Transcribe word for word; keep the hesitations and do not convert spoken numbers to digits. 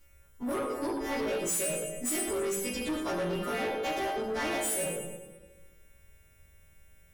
মোৰ খুব ভাল লাগিছে যে পৰিস্থিতিটো সলনি কৰাৰ এটা উপায় আছে।